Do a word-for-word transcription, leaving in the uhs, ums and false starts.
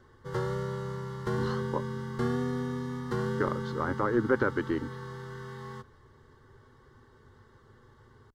Ja, es ist einfach eben wetterbedingt.